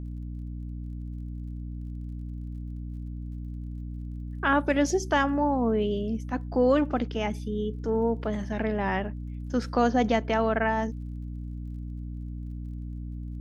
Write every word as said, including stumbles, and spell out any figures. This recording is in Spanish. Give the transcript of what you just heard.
Ah, pero eso está muy, está cool porque así tú puedes arreglar tus cosas, ya te ahorras.